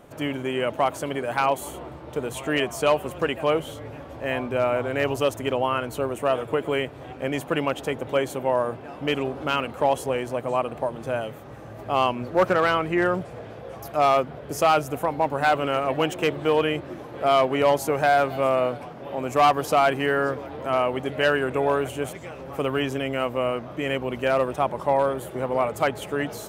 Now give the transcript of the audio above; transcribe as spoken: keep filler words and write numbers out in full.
Due to the uh, proximity of the house to the street itself is pretty close, and uh, it enables us to get a line in service rather quickly, and these pretty much take the place of our middle-mounted cross lays like a lot of departments have. Um, working around here, uh, besides the front bumper having a, a winch capability, uh, we also have uh, on the driver's side here, uh, we did barrier doors just for the reasoning of uh, being able to get out over top of cars. We have a lot of tight streets,